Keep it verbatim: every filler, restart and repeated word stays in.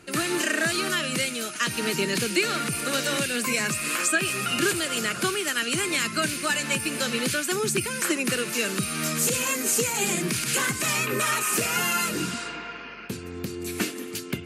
Buen rollo navideño. Aquí me tienes contigo, como todos los días. Soy Ruth Medina, comida navideña con cuarenta y cinco minutos de música sin interrupción. cien, cien, Cadena cien.